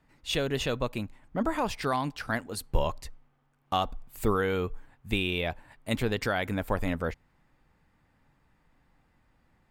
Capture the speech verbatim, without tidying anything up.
show-to-show booking. Remember how strong Trent was booked up through the Enter the Dragon, the fourth anniversary?